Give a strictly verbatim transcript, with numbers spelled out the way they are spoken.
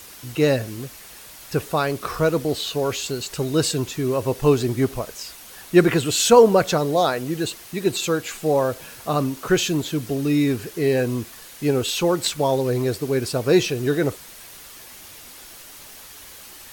again, to find credible sources to listen to of opposing viewpoints. Yeah, because with so much online, you just you could search for um, Christians who believe in, you know, sword swallowing as the way to salvation. You're going to